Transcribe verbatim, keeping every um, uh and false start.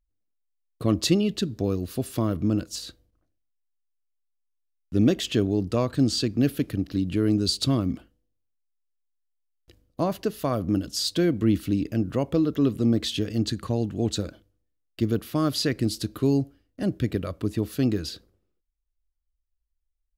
Continue to boil for five minutes. The mixture will darken significantly during this time. After five minutes, stir briefly and drop a little of the mixture into cold water. Give it five seconds to cool and pick it up with your fingers.